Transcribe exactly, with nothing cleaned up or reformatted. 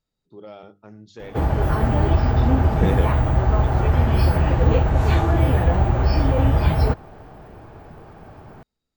angelica.